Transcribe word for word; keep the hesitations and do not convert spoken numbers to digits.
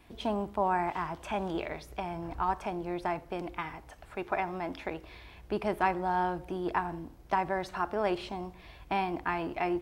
Teaching for uh, ten years, and all ten years I've been at Freeport Elementary because I love the um, diverse population, and I, I